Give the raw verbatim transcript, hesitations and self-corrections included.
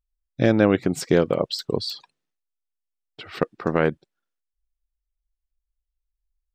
And then we can scale the obstacles to provide